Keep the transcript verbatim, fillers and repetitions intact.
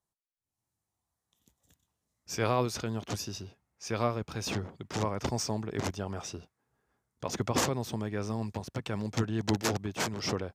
C'est rare de se réunir tous ici. C'est rare et précieux de pouvoir être ensemble et vous dire merci. Parce que parfois dans son magasin, on ne pense pas qu'à Montpellier, Beaubourg, Béthune ou Cholet.